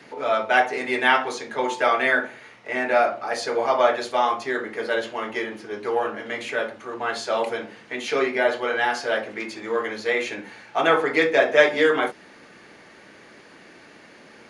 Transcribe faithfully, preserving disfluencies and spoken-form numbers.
uh, back to Indianapolis and coach down there. And uh, I said, well, how about I just volunteer, because I just want to get into the door and, and make sure I can prove myself and, and show you guys what an asset I can be to the organization. I'll never forget that. That year, my